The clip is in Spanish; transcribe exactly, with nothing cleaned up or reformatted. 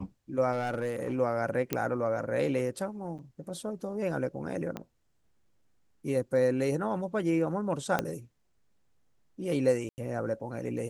Lo agarré, lo agarré, claro, lo agarré y le dije, chamo, ¿qué pasó? ¿Todo bien? Hablé con él, ¿o no? Y después le dije, no, vamos para allí, vamos a almorzar, le dije. Y ahí le dije, hablé con él y le dije,